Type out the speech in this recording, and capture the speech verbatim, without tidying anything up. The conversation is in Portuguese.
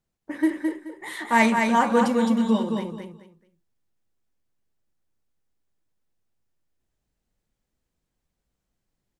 Aí largou de mão do Golden.